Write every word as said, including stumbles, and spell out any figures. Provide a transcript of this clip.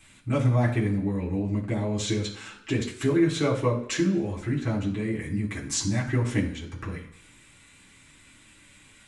Nothing like it in the world. Old McDowell says, just fill yourself up two or three times a day and you can snap your fingers at the plate.